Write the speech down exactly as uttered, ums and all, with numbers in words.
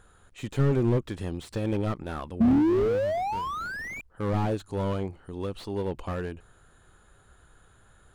She turned and looked at him, standing up now, the woman, her eyes glowing, her lips a little parted.